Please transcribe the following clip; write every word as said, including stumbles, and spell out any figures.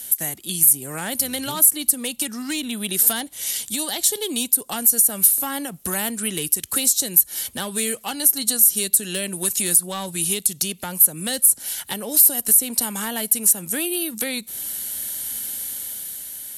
that easy, all right? And then lastly, to make it really, really fun, you'll actually need to answer some fun brand-related questions. Now, we're honestly just here to learn with you as well. We're here to debunk some myths and also at the same time highlighting some very, very...